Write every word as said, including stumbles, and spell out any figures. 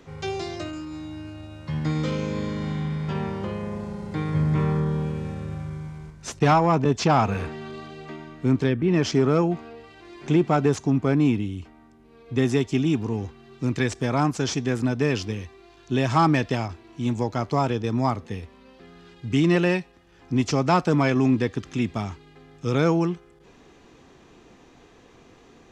Steaua de ceară. Între bine și rău, clipa descumpănirii, dezechilibru între speranță și deznădejde, lehametea invocatoare de moarte. Binele, niciodată mai lung decât clipa, răul,